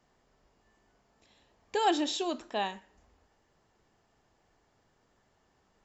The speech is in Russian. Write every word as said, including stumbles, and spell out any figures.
тоже шутка